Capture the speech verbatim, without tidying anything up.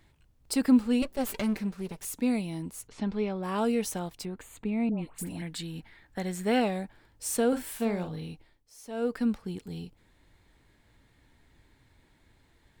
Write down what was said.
To complete this incomplete experience, simply allow yourself to experience the energy that is there so thoroughly, so completely.